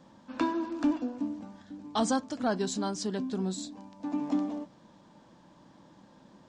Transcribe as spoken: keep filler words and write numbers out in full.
Azadlık Radyosu'ndan söylep durumuz.